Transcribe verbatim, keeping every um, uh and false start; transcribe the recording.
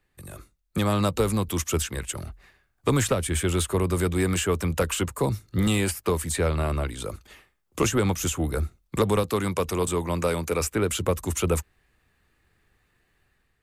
Niemal na pewno tuż przed śmiercią. Domyślacie się, że skoro dowiadujemy się o tym tak szybko, nie jest to oficjalna analiza. Prosiłem o przysługę. W laboratorium patolodzy oglądają teraz tyle przypadków przedawki.